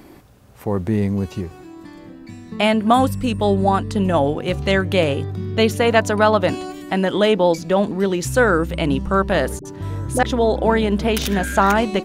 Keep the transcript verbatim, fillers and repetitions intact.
for being with you. And most people want to know if they're gay. They say that's irrelevant and that labels don't really serve any purpose. Sexual orientation aside, the